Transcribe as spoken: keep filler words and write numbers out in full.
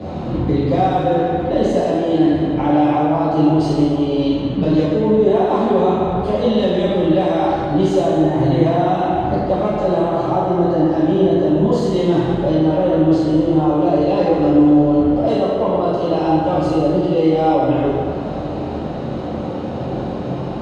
الكافر ليس أمينا على عورات المسلمين، بل يقول بها أهلها، فإن لم يكن لها نساء من أهلها اتخذت لها خادمة أمينة مسلمة، فإن غير المسلمين هؤلاء لا يؤمنون. فإذا اضطرت إلى أن تغسل رجليها ونحوها